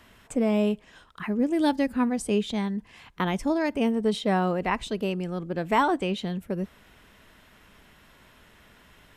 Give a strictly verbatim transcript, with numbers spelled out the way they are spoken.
today. I really loved our conversation, and I told her at the end of the show, it actually gave me a little bit of validation for the